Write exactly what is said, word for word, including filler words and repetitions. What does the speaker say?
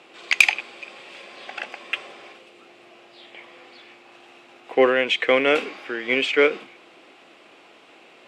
Quarter inch cone nut for your unit strut.